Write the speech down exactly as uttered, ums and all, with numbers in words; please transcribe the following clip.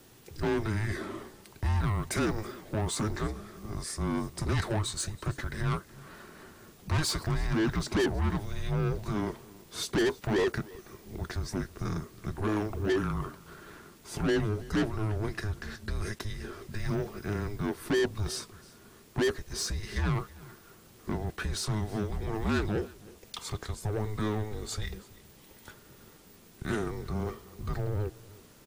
Though the eight or ten horse engine, as uh, an eight horse you see pictured here, basically I just got rid of the old uh, stock bracket, which is like the, the ground wire throttle governor linkage doohickey deal, and uh, fabbed this bracket you see here of a piece of aluminum angle, such as the one down you see, and uh, did a little